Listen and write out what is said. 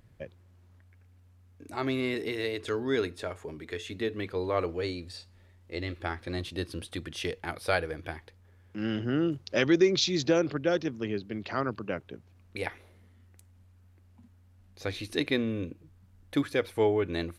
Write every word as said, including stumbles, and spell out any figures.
I mean, it, it, it's a really tough one because she did make a lot of waves in Impact, and then she did some stupid shit outside of Impact. Mm-hmm. Everything she's done productively has been counterproductive. Yeah. It's like she's taken two steps forward and then